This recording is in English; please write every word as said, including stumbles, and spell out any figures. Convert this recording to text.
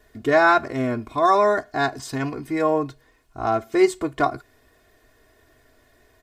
Gab and Parler at Sam Whitfield, uh, Facebook dot com.